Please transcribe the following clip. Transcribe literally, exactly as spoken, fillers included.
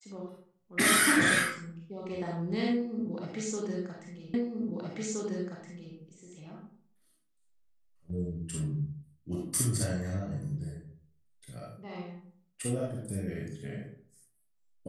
집어넣어서 기억에 남는 뭐 에피소드 같은 게, 뭐 에피소드 같은 게 있으세요? 저는 좀 웃픈 사연이 하나 있는데, 제가 네. 초등학교 때 이제